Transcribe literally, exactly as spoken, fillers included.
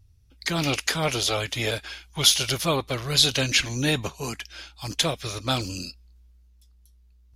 Garnet Carter's idea was to develop a residential neighborhood on top of the mountain.